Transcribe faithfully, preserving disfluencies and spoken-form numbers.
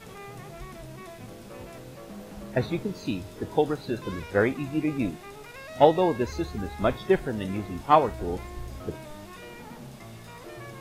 As you can see, the Cobra system is very easy to use. Although this system is much different than using power tools, the